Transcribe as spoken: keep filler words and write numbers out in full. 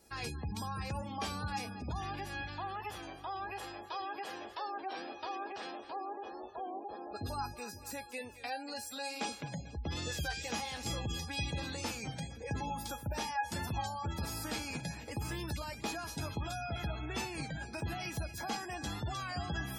My oh my, August, August, August, August, August, August, August. The clock is ticking endlessly, the second hand so speedily. It moves too fast, it's hard to see. It seems like just a blur to me. The days are turning wild and